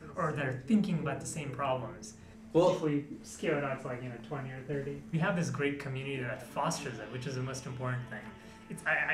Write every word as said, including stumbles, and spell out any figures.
or that are thinking about the same problems. Well, if we scale it out to like, you know, twenty or thirty. We have this great community that fosters it, which is the most important thing. It's, I,